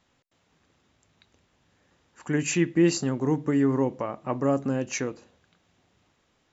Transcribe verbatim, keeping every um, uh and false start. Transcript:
включи песню группы европа обратный отсчет